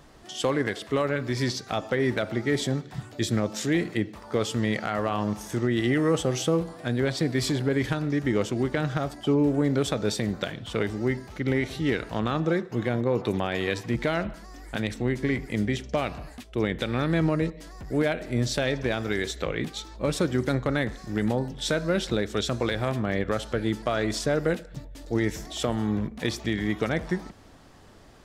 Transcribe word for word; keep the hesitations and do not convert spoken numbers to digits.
Solid Explorer, this is a paid application, it's not free, it cost me around three euros or so, and you can see this is very handy because we can have two windows at the same time. So if we click here on Android, we can go to my S D card, and if we click in this part to internal memory, we are inside the Android storage. Also, you can connect remote servers, like for example I have my Raspberry Pi server with some H D D connected.